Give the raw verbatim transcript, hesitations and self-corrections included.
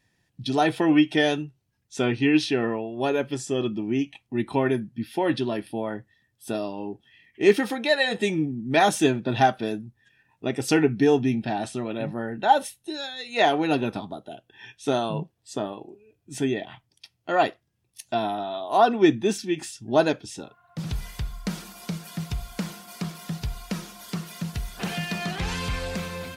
July fourth weekend. So here's your one episode of the week recorded before July fourth. So if you forget anything massive that happened, like a certain bill being passed or whatever, that's, uh, yeah, we're not going to talk about that. So, so, so yeah. All right. Uh, on with this week's one episode.